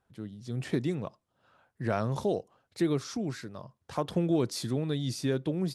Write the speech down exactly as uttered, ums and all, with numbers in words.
就已经确定了。然后这个术士呢，他通过其中的一些东西